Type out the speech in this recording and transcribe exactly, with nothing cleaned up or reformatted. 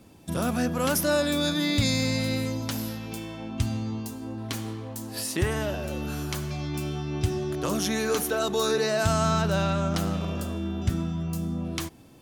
Чтобы просто любить всех, кто живет с тобой рядом.